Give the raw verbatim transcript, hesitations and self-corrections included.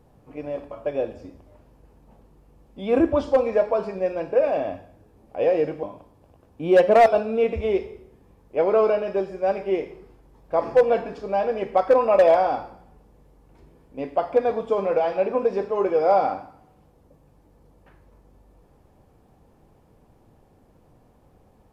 నేను పట్టగలిసి ఈ ఎర్రి పుష్పంకి చెప్పాల్సింది ఏంటంటే, అయ్యా ఎర్రిపుష్పం ఈ ఎకరాలన్నిటికీ ఎవరెవరనే తెలిసిన దానికి కప్పం కట్టించుకున్న ఆయన నీ పక్కన ఉన్నాడయా, నీ పక్కనే కూర్చోన్నాడు. ఆయన అడుగుంటే చెప్పేవాడు కదా.